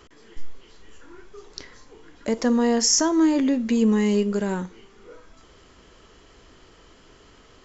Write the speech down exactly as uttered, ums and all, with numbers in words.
это моя самая любимая игра